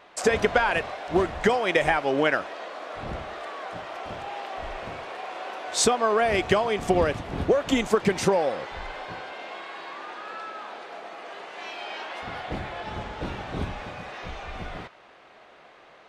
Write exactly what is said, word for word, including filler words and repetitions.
Think about it, we're going to have a winner. Summer Rae going for it, working for control.